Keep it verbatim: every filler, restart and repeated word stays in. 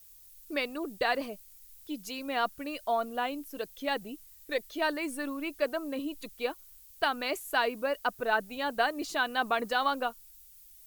ਮੈਨੂੰ ਡਰ ਹੈ ਕੀ ਜੇ ਮੈਂ ਆਪਣੀ ਔਨਲਾਈਨ ਸੁਰੱਖਿਆ ਦੀ ਰੱਖਿਆ ਲਈ ਜ਼ਰੂਰੀ ਕਦਮ ਨਹੀਂ ਚੁੱਕਿਆ, ਤਾਂ ਮੈਂ ਸਾਈਬਰ ਅਪਰਾਧੀਆਂ ਦਾ ਨਿਸ਼ਾਨਾ ਬਣ ਜਾਵਾਂਗਾ।